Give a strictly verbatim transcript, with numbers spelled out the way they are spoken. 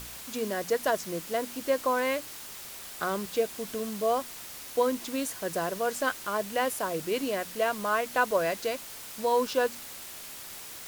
जिनाचे चांचणेंतल्यान कितें कळ्ळें? आमचें कुटूंब पंचवीस हजार वर्सां आदल्या सायबेरियांतल्या माल्टा बॉयाचें वंशज.